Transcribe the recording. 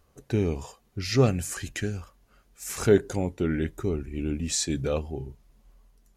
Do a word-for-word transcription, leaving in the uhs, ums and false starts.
L'acteur Johann Fricker fréquente l'école et le lycée d'Aarau.